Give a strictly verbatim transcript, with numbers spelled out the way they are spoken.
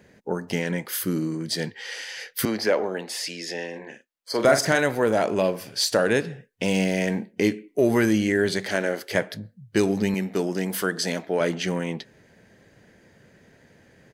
organic foods and foods that were in season. So that's kind of where that love started. And it over the years, it kind of kept building and building. For example, I joined